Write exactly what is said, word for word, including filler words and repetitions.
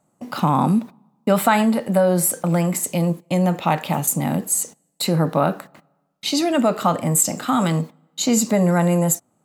Calm. You'll find those links in, in the podcast notes to her book. She's written a book called Instant Calm, and she's been running this